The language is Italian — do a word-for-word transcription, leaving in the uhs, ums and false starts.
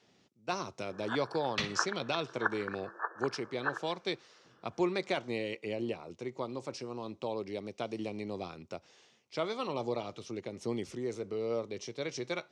data da Yoko Ono insieme ad altre demo, voce e pianoforte, a Paul McCartney e agli altri quando facevano Anthology a metà degli anni novanta. Ci avevano lavorato sulle canzoni Free as a Bird, eccetera, eccetera,